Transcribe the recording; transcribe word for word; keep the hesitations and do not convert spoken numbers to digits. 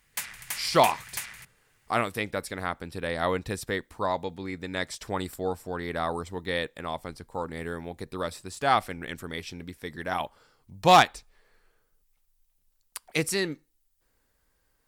Shocked. I don't think that's going to happen today. I would anticipate probably the next twenty-four, forty-eight hours we'll get an offensive coordinator and we'll get the rest of the staff and information to be figured out. But it's in